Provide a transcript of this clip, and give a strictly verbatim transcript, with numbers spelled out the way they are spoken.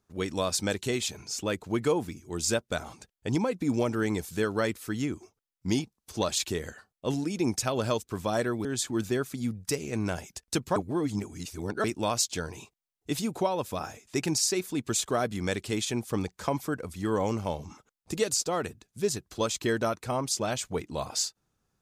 weight loss medications like Wegovy or Zepbound, and you might be wondering if they're right for you. Meet PlushCare, a leading telehealth provider who are there for you day and night to pro weight loss journey. If you qualify, they can safely prescribe you medication from the comfort of your own home. To get started, visit plushcare.com slash weight loss.